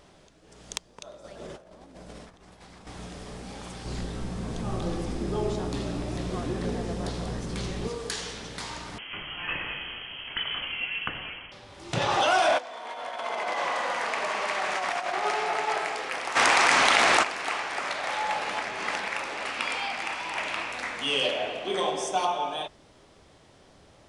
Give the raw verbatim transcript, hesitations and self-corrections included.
Yeah, we're gonna stop on that.